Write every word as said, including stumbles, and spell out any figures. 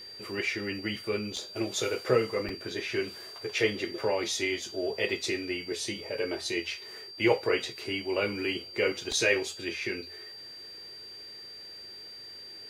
for issuing refunds, and also the programming position for changing prices or editing the receipt header message. The operator key will only go to the sales position